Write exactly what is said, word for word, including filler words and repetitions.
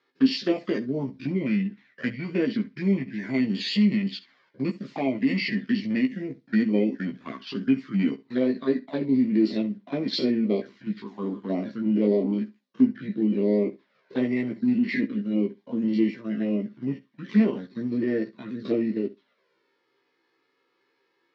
the stuff that we're doing and you guys are doing behind the scenes with the foundation is making a big old impact. So good for you. And I, I, I believe it is. I'm, I'm excited about the future for Overcroft. I think we got a lot of really good people, we got a lot of dynamic leadership in the organization right now. And we, we care. And uh, I can tell you that